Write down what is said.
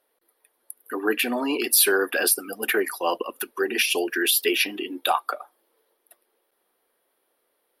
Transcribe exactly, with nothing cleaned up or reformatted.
Originally it served as the military club of the British soldiers stationed in Dhaka.